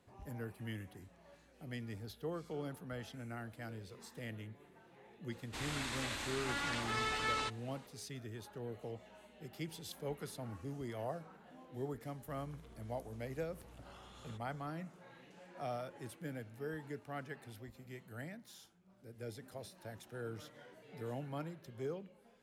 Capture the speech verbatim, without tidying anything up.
in their community. I mean, the historical information in Iron County is outstanding. We continue to bring tours in that want to see the historical. It keeps us focused on who we are, where we come from, and what we're made of, in my mind. Uh, it's been a very good project because we could get grants. That doesn't cost the taxpayers their own money to build.